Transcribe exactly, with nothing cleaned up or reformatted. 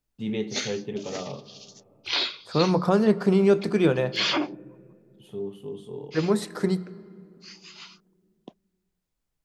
ディベートされてるから。それも完全に国によってくるよね。そうそうそう。でもし国